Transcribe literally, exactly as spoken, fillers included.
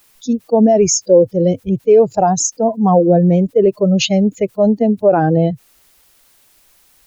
Chi come Aristotele e Teofrasto, ma ugualmente le conoscenze contemporanee.